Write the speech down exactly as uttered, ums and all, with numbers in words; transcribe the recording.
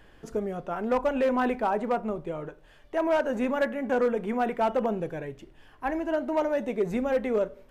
कमी होता आणि लोकांना ही मालिका अजिबात नव्हती आवडत. त्यामुळे आता झी मराठीने ठरवलं की ही मालिका आता बंद करायची. आणि मित्रांनो तुम्हाला माहिती आहे की झी मराठीवर